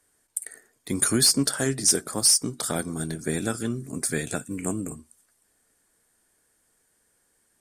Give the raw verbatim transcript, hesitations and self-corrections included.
Den größten Teil dieser Kosten tragen meine Wählerinnen und Wähler in London.